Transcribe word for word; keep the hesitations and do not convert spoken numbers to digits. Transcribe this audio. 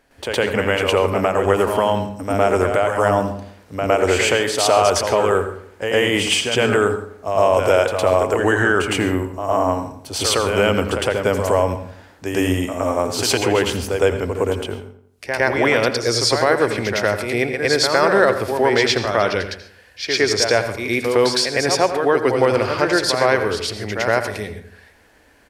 taken advantage of, no matter where they're from, no matter their background, no matter their shape, size, color, age, gender, uh, that uh, that we're here to um, to serve them and protect them from the, uh, the situations that they've been put into. Kat Weant is a survivor of human trafficking and is founder of the Formation Project. She has a staff of eight folks and has helped work with more than one hundred survivors of human trafficking.